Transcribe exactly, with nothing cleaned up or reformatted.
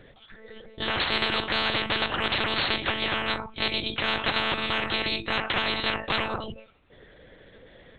La sede locale della Croce Rossa Italiana è dedicata a Margherita Kaiser Parodi.